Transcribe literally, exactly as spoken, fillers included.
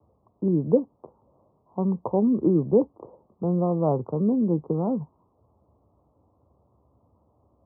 ubedt. Han kom ubedt, men var velkommen likevel.